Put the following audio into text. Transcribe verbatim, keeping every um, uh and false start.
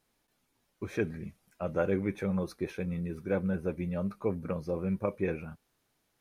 Usiedli, a Darek wyciągnął z kieszeni niezgrabne zawiniątko w brązowym papierze.